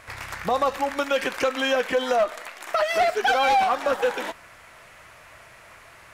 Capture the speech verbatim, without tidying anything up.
ما مطلوب منك تكمليها كلها، بس جرايد محمد